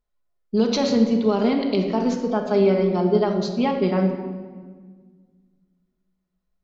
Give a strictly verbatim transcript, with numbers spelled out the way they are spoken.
Lotsa sentitu arren, elkarrizketatzailearen galdera guztiak erantzun ditu.